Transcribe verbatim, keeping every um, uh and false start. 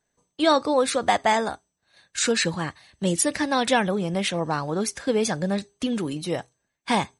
又要跟我说拜拜了。说实话，每次看到这样留言的时候吧，我都特别想跟他叮嘱一句：嘿，